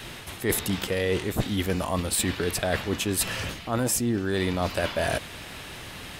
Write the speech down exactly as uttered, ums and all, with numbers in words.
fifty K, if even, on the super attack, which is honestly really not that bad.